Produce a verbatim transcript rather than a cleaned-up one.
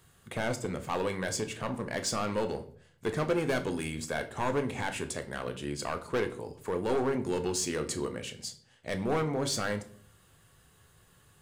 Cast and the following message come from ExxonMobil, the company that believes that carbon capture technologies are critical for lowering global C O two emissions, and more and more science